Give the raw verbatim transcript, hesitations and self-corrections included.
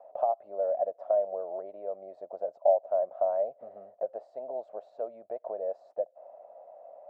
popular at a time where radio music was at its all-time high, mm-hmm. that the singles were so ubiquitous that